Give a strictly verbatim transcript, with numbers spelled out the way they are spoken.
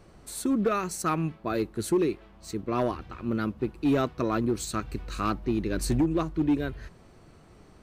Sudah sampai ke Sule, si pelawak tak menampik ia terlanjur sakit hati dengan sejumlah tudingan